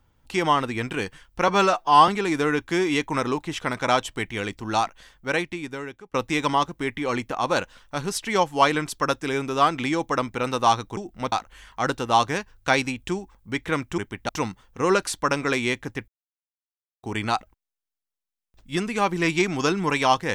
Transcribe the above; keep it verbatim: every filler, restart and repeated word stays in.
முக்கியமானது என்று பிரபல ஆங்கில இதழுக்கு இயக்குனர் லோகேஷ் கனகராஜ் பேட்டி அளித்துள்ளார். வெரைட்டி இதழுக்கு பிரத்யேகமாக பேட்டி அளித்த அவர், A History of Violence படத்திலிருந்துதான் Leo படம் பிறந்ததாக கூறினார். அடுத்ததாக கைதி டூ, விக்ரம் டூ மற்றும் ரோலக்ஸ் படங்களை இயக்க திட்டம் கூறினார். இந்தியாவிலேயே முதல் முறையாக